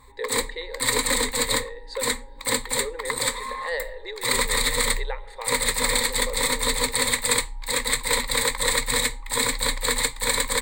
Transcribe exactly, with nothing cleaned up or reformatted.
det er okay, og det er øh, sådan i jævne mellemrum, der er liv i det, men det er langt fra det samme.